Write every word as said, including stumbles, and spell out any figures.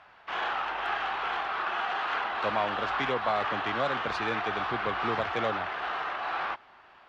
Toma un respiro, va a continuar el presidente del Fútbol Club Barcelona.